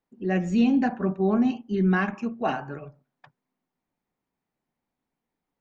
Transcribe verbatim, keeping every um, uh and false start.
L'azienda propone il marchio Quadro.